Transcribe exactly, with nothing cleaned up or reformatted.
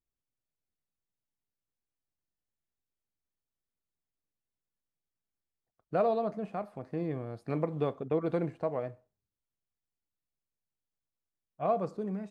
لا لا والله ما تلاقيه مش عارفه، ما تلاقيه، اصل انا برضه الدوري الايطالي مش متابعه يعني. اه باستوني ماشي.